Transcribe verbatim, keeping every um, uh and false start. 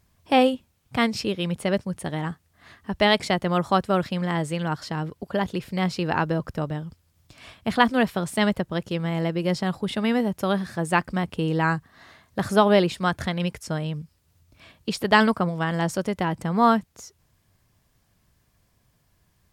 היי, כאן שירי מצוות מוצרלה. הפרק שאתם הולכות והולכים להאזין לו עכשיו הוקלט לפני השבעה באוקטובר. החלטנו לפרסם את הפרקים האלה בגלל שאנחנו שומעים את הצורך החזק מהקהילה, לחזור ולשמוע תכנים מקצועיים. השתדלנו כמובן לעשות את ההתאמות,